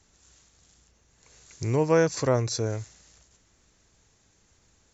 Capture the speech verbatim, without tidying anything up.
новая франция